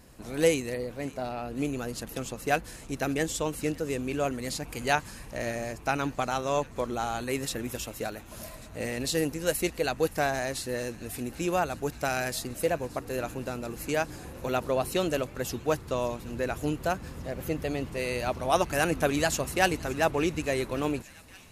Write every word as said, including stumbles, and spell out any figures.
Ley de renta mínima de inserción social, y también son ciento diez mil los almerienses que ya eh, están amparados por la Ley de Servicios Sociales. Eh, en ese sentido, decir que la apuesta es eh, definitiva, la apuesta es sincera por parte de la Junta de Andalucía, con la aprobación de los presupuestos de la Junta eh, recientemente aprobados, que dan estabilidad social, estabilidad política y económica.